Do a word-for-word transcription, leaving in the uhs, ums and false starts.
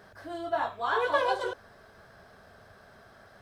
คือแบบว่าเขาก็